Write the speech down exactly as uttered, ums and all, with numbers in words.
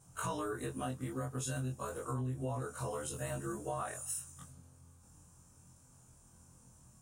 color, it might be represented by the early watercolors of Andrew Wyeth.